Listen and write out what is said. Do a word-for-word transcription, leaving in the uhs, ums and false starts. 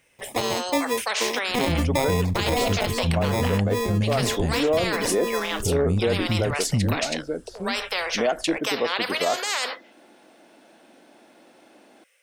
frustrated. I need you to think about that. Because right there is your answer. You don't even need the rest of this question. Right there is your answer. Again, not every now and then.